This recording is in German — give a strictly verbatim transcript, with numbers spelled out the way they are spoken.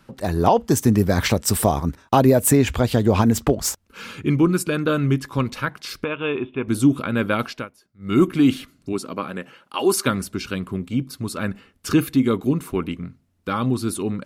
Erlaubt ist, in die Werkstatt zu fahren. A D A C-Sprecher Johannes Boos. In Bundesländern mit Kontaktsperre ist der Besuch einer Werkstatt möglich. Wo es aber eine Ausgangsbeschränkung gibt, muss ein triftiger Grund vorliegen. Da muss es um